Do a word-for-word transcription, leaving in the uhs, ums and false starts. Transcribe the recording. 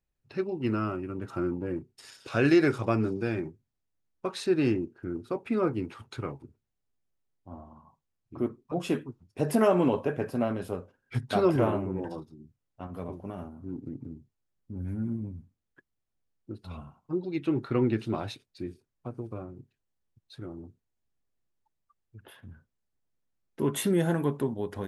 태국이나 이런 데 가는데 발리를 가봤는데 확실히 그 서핑하기는 좋더라고. 아, 그, 혹시 베트남은 어때? 베트남에서 베트남은 안 나트랑 가봐가지고. 안 음, 가봤구나. 음, 음, 음. 음, 그래서 다- 아, 한국이 좀 그런 게 좀 아쉽지. 파도가 좋지가 않아. 그렇지. 또 취미 하는 것도 뭐 더